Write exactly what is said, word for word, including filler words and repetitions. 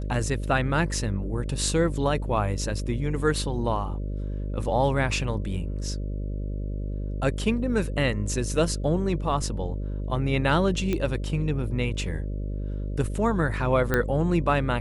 as if thy maxim were to serve likewise as the universal law of all rational beings. A kingdom of ends is thus only possible on the analogy of a kingdom of nature, the former, however, only by